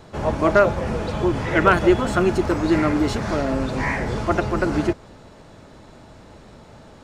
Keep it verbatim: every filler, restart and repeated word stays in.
बाट एडभान्स दिएको सँगै चित्त बुझे नबुझेपछि पटक पटक भिजिट